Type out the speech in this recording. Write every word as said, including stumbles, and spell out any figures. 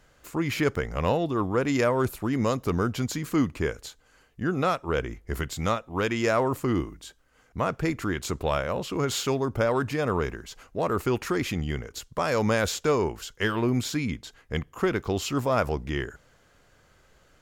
Free shipping on all their Ready Hour three-month emergency food kits. You're not ready if it's not Ready Hour Foods. My Patriot Supply also has solar power generators, water filtration units, biomass stoves, heirloom seeds, and critical survival gear.